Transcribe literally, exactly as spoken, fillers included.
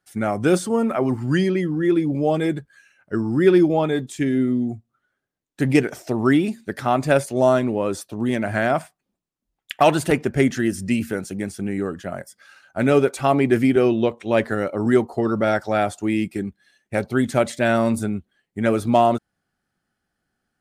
Now, this one I would really, really wanted. I really wanted to, to get it three. The contest line was three and a half. I'll just take the Patriots defense against the New York Giants. I know that Tommy DeVito looked like a, a real quarterback last week and had three touchdowns, and, you know, his mom